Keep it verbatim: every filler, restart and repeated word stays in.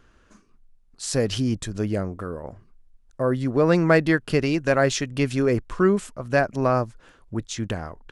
said he to the young girl. "Are you willing, my dear Kitty, that I should give you a proof of that love which you doubt?"